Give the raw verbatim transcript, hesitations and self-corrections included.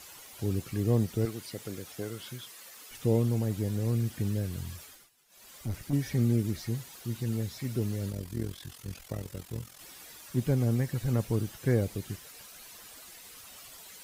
που ολοκληρώνει το έργο της απελευθέρωσης στο όνομα γενναιών ηττημένων. Αυτή η συνείδηση, που είχε μια σύντομη αναβίωση στον Σπάρτακο, ήταν ανέκαθεν απορριπταία από τη